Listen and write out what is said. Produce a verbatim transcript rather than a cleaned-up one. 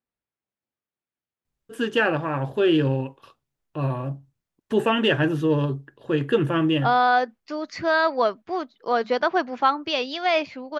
自驾的话会有呃不方便，还是说会更方便？呃，租车我不，我觉得会不方便，因为如果